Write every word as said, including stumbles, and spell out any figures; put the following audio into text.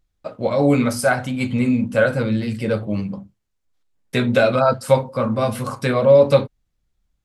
واول ما الساعه تيجي اتنين تلاتة بالليل كده كومبا، تبدا بقى تفكر بقى في اختياراتك.